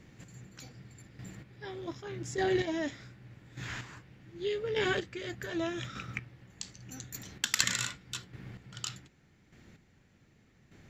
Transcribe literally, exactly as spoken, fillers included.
يلا خلينا نسوي لها نجيب لها الكيكة لها.